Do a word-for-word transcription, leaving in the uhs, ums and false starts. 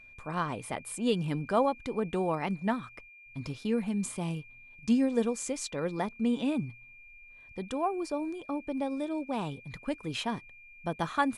surprise at seeing him go up to a door and knock, and to hear him say, "Dear little sister, let me in." The door was only opened a little way and quickly shut, but the huntsman